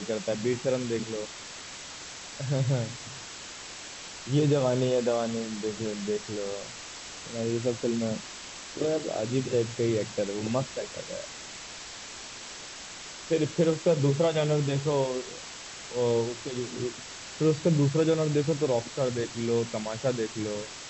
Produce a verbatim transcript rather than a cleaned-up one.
करता है। बेशरम देख लो। ये जवानी है दवानी देख लो देख लो। यार ये सब फिल्में तो यार अजीब टाइप का ही एक्टर है, वो मस्त एक्टर है। फिर फिर उसका दूसरा जॉनर देखो। ओ, उसके फिर उसका दूसरा जॉनर देखो तो रॉकस्टार देख लो, तमाशा देख लो।